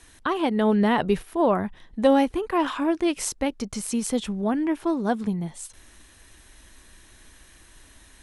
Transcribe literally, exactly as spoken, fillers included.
I had known that before, though I think I hardly expected to see such wonderful loveliness.